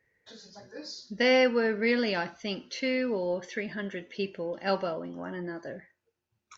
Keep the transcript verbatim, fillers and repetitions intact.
Just like this? There were really, I think, two or three hundred people elbowing one another.